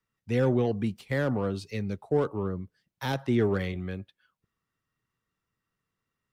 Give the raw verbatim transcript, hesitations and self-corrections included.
there will be cameras in the courtroom at the arraignment